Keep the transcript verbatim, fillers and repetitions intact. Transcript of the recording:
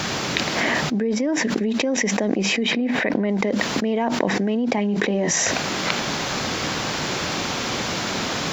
Brazil's retail system is hugely fragmented, made up of many tiny players.